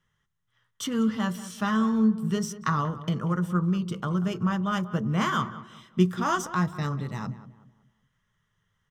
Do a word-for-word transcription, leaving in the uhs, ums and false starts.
to have found this out in order for me to elevate my life. But now, because I found it out,